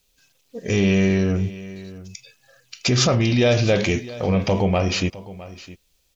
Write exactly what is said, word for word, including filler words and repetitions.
Eh, ¿Qué familia es la que, una un poco más difícil?